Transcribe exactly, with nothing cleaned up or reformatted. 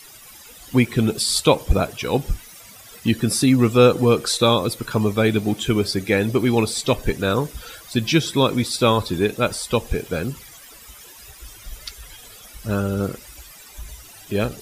we can stop that job. You can see revert work start has become available to us again, but we want to stop it now. So just like we started it, let's stop it then. Uh, yeah,